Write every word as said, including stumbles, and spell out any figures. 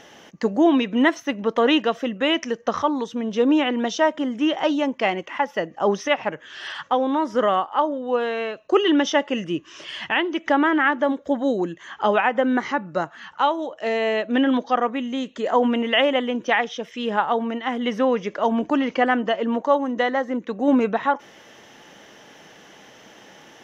تقومي بنفسك بطريقة في البيت للتخلص من جميع المشاكل دي أيا كانت، حسد أو سحر أو نظرة أو كل المشاكل دي. عندك كمان عدم قبول أو عدم محبة أو من المقربين ليكي أو من العيلة اللي انت عايشة فيها أو من أهل زوجك أو من كل الكلام ده. المكون ده لازم تقومي بحرق